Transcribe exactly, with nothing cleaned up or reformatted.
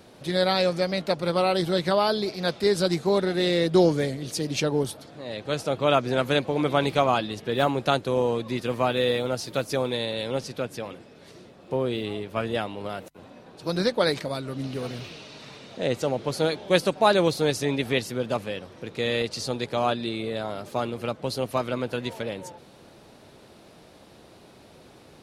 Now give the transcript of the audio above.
Continuerai ovviamente a preparare i tuoi cavalli in attesa di correre dove il sedici agosto? Eh, questo ancora bisogna vedere un po' come vanno i cavalli, speriamo intanto di trovare una situazione, una situazione. Poi vediamo un attimo. Secondo te qual è il cavallo migliore? Eh, insomma, possono, questo palio possono essere diversi per davvero, perché ci sono dei cavalli che fanno, possono fare veramente la differenza.